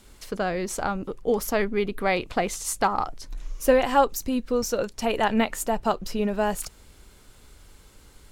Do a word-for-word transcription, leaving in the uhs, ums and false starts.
for those, um, also really great place to start. So it helps people sort of take that next step up to university.